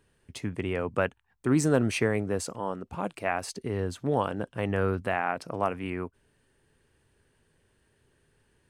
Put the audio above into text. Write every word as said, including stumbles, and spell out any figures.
YouTube video. But the reason that I'm sharing this on the podcast is, one, I know that a lot of you